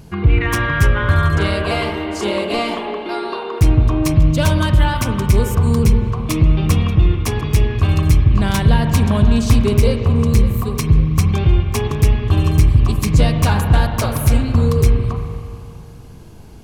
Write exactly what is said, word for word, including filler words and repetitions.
She dey take cruise, so if you check her status single.